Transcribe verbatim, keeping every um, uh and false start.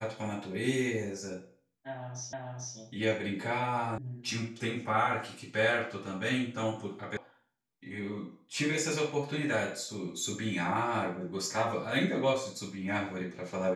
pra natureza, Ah, sim. Ah, sim. ia brincar, Hum. tinha um tem parque aqui perto também, então po ape eu tive essas oportunidades, su subir em árvore, gostava ainda gosto de subir em árvore pra falar a